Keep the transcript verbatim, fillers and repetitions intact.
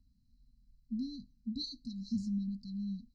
B、B から始まるから、